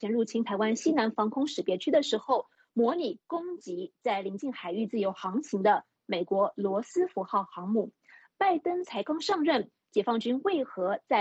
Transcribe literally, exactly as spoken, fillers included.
真入侵台湾西南防空识别区的时候，模拟攻击在临近海域自由航行的美国罗斯福号航母。拜登才刚上任，解放军为何在